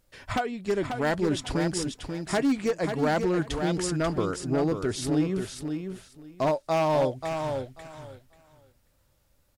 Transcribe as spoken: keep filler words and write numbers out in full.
How do you get a how Grabbler's Twinks? Twinks? How do you get a Grabbler Twinks number? Roll up their sleeve? Oh, oh, oh.